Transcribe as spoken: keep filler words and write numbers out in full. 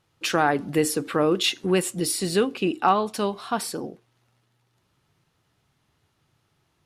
tried this approach with the Suzuki Alto Hustle.